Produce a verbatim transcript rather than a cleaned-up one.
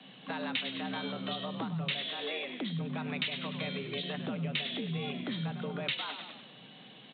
A la fecha dando todo pa' sobresalir. Nunca me quejo que vivir de esto yo decidí. La tuve fácil.